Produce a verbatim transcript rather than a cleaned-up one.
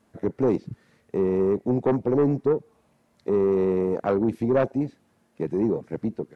Marketplace, eh, un complemento eh, al wifi gratis, que te digo, repito, que